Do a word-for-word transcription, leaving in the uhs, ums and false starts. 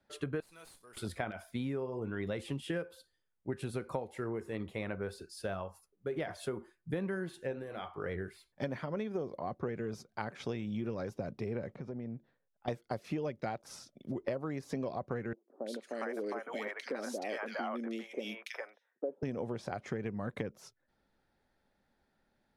to business versus kind of feel and relationships, which is a culture within cannabis itself. But yeah, so vendors and then operators. And how many of those operators actually utilize that data? Because I mean, I, I feel like that's every single operator trying to find, trying a, way to find a way to kind of stand, stand out and be unique, and, and especially in oversaturated markets.